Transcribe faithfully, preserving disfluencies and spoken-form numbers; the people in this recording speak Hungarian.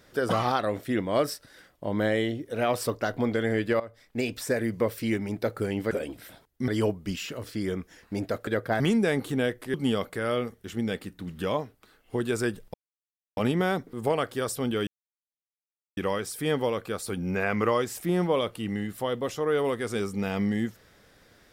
Ez a három film az, amelyre azt szokták mondani, hogy a népszerűbb a film, mint a könyv. A könyv. Jobb is a film, mint a könyv. Akár... Mindenkinek tudnia kell, és mindenki tudja, hogy ez egy anime. Van, aki azt mondja, hogy rajzfilm, valaki azt, hogy nem rajzfilm, valaki műfajba sorolja, valaki azt mondja, hogy ez nem műfaj.